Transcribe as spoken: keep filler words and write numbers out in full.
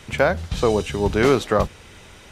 check. So what you will do is drop